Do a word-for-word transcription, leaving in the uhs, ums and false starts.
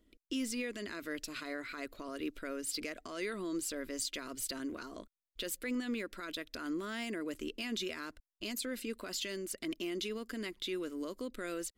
Easier than ever to hire high-quality pros to get all your home service jobs done well. Just bring them your project online or with the Angie app, answer a few questions, and Angie will connect you with local pros